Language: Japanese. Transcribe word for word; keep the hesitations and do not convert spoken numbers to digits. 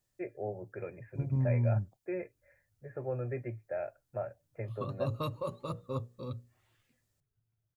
で、大袋にする機械があって、で、そこの出てきた、まあ、店頭になる。